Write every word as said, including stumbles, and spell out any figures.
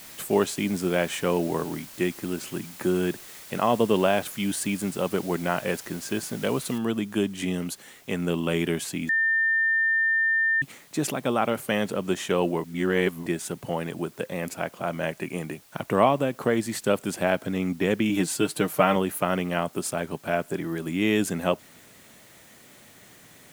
four seasons of that show were ridiculously good. And although the last few seasons of it were not as consistent, there was some really good gems in the later seasons. Just like a lot of fans of the show were very disappointed with the anticlimactic ending. After all that crazy stuff that's happening, Debbie, his sister, finally finding out the psychopath that he really is and help